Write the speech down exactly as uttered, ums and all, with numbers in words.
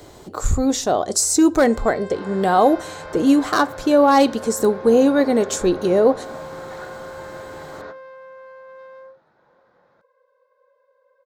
Crucial. It's super important that you know that you have P O I, because the way we're going to treat you